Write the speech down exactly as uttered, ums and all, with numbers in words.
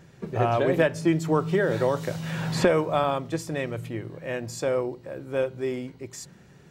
Uh, right. We've had students work here at Orca. So um, just to name a few. And so the, the ex